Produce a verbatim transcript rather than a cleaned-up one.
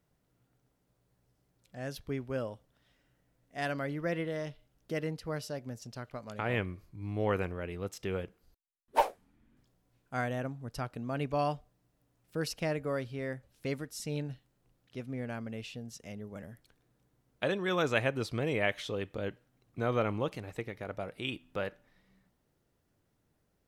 As we will. Adam, are you ready to get into our segments and talk about Moneyball? I am more than ready. Let's do it. All right, Adam, we're talking Moneyball. First category here, favorite scene. Give me your nominations and your winner. I didn't realize I had this many, actually, but now that I'm looking, I think I got about eight. But